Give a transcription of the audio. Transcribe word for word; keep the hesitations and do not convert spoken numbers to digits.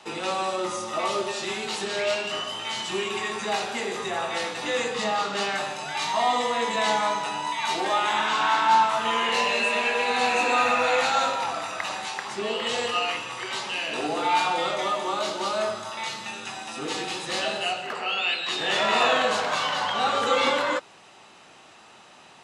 Goes O G turn. Tweak it down, get it down there, get it down there, all the way down. Wow, there it is, there it is, all the way up. Took it. Wow, what, what, what, what? Switching to ten. There it is. That was a